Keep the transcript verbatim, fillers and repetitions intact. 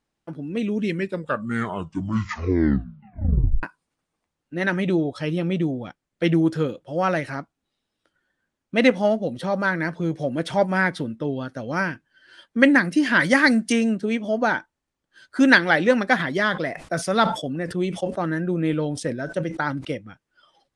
ผมไม่รู้ดิไม่จำกัดแนวอาจจะไม่ชอบแนะนำให้ดูใครที่ยังไม่ดูอ่ะไปดูเถอะเพราะว่าอะไรครับไม่ได้เพราะว่าผมชอบมากนะคือผมชอบมากส่วนตัวแต่ว่าเป็นหนังที่หายากจริงทวีภพอ่ะคือหนังหลายเรื่องมันก็หายากแหละแต่สำหรับผมเนี่ยทวีภพตอนนั้นดูในโรงเสร็จแล้วจะไปตามเก็บอ่ะ